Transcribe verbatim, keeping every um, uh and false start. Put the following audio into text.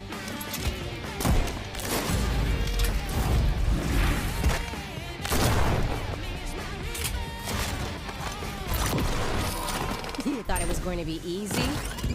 You thought it was going to be easy?